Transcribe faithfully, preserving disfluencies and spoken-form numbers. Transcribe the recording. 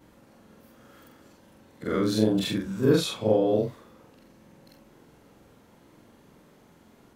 goes into this hole.